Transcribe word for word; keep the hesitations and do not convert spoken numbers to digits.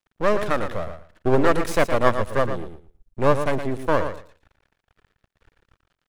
Well, Connachar, we will not accept that offer from you, nor thank you for it.